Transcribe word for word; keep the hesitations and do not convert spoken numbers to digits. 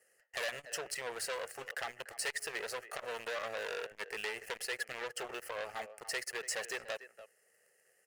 halvanden, to timer, vi sad og fulgte kampene på tekst-tv, og så kom der øh, med delay fem seks minutter, tog det for ham på tekst-tv at taste ind, der